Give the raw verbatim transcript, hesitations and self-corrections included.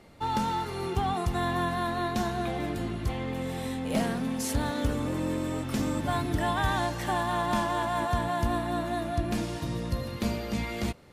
Yang selalu ku banggakan.